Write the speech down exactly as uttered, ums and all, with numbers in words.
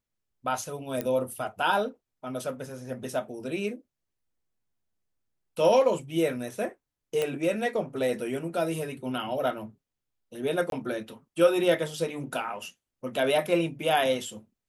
va a ser un hedor fatal cuando se empieza, se empieza a pudrir. Todos los viernes, ¿eh? El viernes completo. Yo nunca dije de que una hora, no. El viernes completo. Yo diría que eso sería un caos, porque había que limpiar eso.